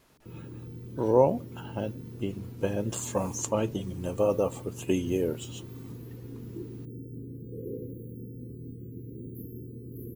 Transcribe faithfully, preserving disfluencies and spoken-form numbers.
Rowe had been banned from fighting in Nevada for three years.